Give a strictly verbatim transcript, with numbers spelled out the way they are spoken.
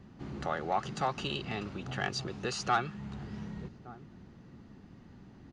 toy walkie-talkie, and we transmit this time.